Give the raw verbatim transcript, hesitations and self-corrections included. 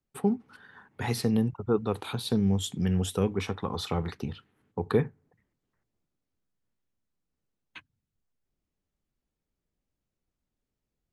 فهم، بحيث ان انت تقدر تحسن مس- من مستواك بشكل اسرع بكتير. اوكي.